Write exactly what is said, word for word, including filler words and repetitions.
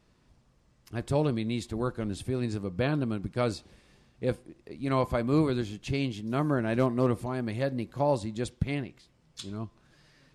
I told him he needs to work on his feelings of abandonment, because if, you know, if I move or there's a change in number and I don't notify him ahead and he calls, he just panics, you know.